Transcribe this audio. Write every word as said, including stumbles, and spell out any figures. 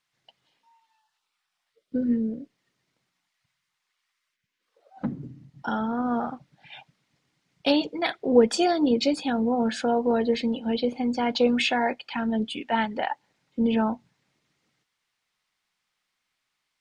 嗯，哦，诶，那我记得你之前有跟我说过，就是你会去参加 Gymshark 他们举办的，就那种